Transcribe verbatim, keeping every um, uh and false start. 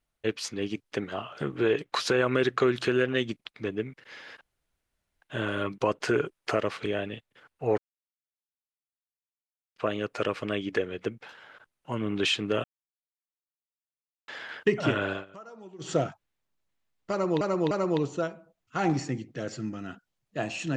Hepsine gittim ya. Ve Kuzey Amerika ülkelerine gitmedim. Ee, batı tarafı yani Orpanya tarafına gidemedim. Onun dışında Peki e, param olursa param, ol- param, ol- param olursa hangisine git dersin bana? Yani şuna